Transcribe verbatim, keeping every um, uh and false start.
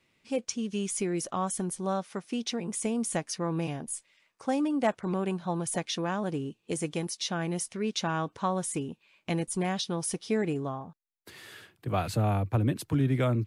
Hit T V series Awesome's love for featuring same-sex romance, claiming that promoting homosexuality is against China's three-child policy and its national security law. Det var altså parlamentspolitikeren